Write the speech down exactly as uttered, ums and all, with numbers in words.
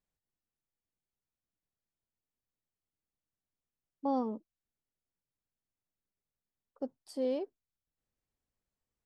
응, 그치?